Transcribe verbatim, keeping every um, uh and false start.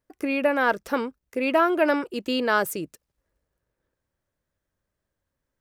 क्रीडनार्थं क्रीडाङ्गणम् इति नासीत्।